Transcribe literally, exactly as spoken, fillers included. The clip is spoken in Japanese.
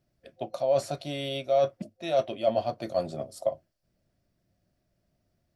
えっと、川崎があって、あとヤマハって感じなんですか？